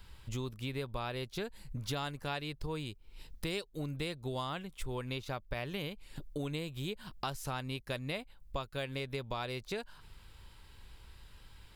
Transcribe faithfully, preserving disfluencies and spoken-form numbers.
मजूदगी दे बारे च जानकारी थ्होई ते उं'दे गुआंढ छोड़ने शा पैह्‌लें उ'नें गी असानी कन्नै पकड़ने दे बारे च